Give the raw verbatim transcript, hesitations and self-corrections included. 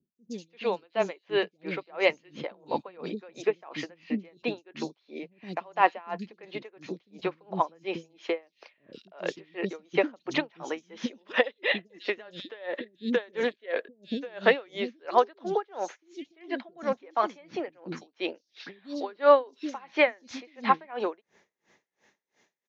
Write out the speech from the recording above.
就是我们在每次比如说表演之前，我们会有一个一个小时的时间定一个主题，然后大家就根据这个主题就疯狂的进行一些呃，就是有一些很不正常的一些行为，就叫对对，就是解对很有意思。然后就通过这种其实就通过这种解放天性的这种途径，我就发现其实它非常有利。